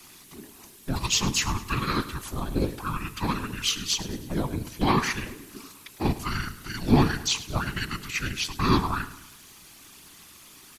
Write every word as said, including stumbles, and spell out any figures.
But since we've been active for a long period of time and you see some normal flashing of the, the lights where you needed to change the battery,